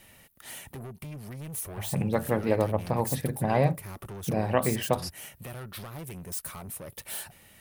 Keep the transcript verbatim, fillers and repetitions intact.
المذاكرة اللي جربتها وفشلت معايا، ده رأيي الشخصي.